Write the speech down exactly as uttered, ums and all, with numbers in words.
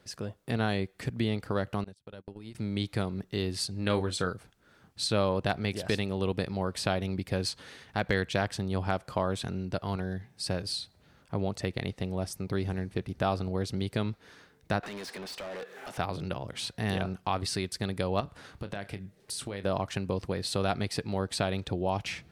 basically. And I could be incorrect on this, but I believe Mecum is no reserve. So that makes yes. bidding a little bit more exciting because at Barrett-Jackson, you'll have cars and the owner says, I won't take anything less than three hundred fifty thousand dollars. Whereas Mecum, that thing is going to start at one thousand dollars. And yeah. obviously it's going to go up, but that could sway the auction both ways. So that makes it more exciting to watch